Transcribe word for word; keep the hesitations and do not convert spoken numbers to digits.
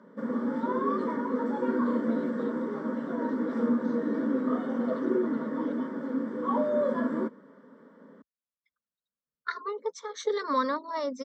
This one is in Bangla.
আমার কাছে আসলে মনে হয় যে